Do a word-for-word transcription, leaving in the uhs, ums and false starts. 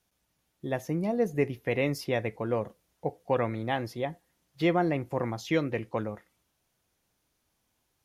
Las señales de diferencia de color o crominancia llevan la información del color.